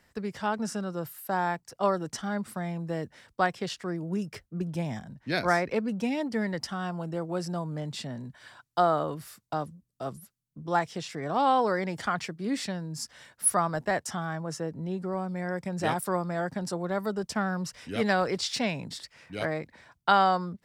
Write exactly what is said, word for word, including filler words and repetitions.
To be cognizant of the fact or the time frame that Black History Week began, Yes. right? It began during a time when there was no mention of of of Black history at all or any contributions from, at that time, was it Negro Americans, Yep. Afro Americans, or whatever the terms, you Yep. know, it's changed, Yep. right? Um,